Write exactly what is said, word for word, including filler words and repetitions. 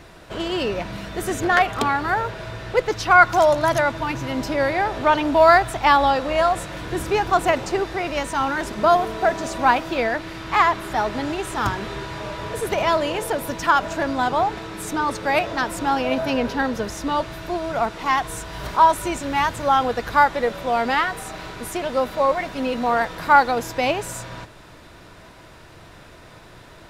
E. This is Knight Armor with the charcoal leather appointed interior, running boards, alloy wheels. This vehicle has had two previous owners, both purchased right here at Feldman Nissan. This is the L E, so it's the top trim level. It smells great, not smelling anything in terms of smoke, food, or pets. All season mats along with the carpeted floor mats. The seat will go forward if you need more cargo space.